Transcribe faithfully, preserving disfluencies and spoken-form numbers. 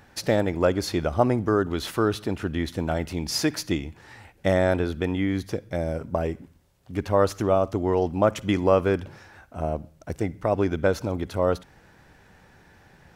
Standing legacy. The hummingbird was first introduced in nineteen sixty and has been used uh, by guitarists throughout the world, much beloved. Uh, I think probably the best known guitarist.